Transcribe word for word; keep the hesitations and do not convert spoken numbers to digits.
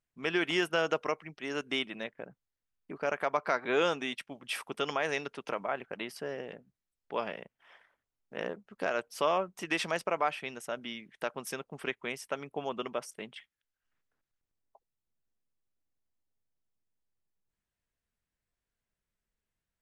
melhorias da, da própria empresa dele, né, cara? E o cara acaba cagando e, tipo, dificultando mais ainda o teu trabalho, cara. Isso é. Porra, é. É, cara, só te deixa mais pra baixo ainda, sabe? E tá acontecendo com frequência, e tá me incomodando bastante.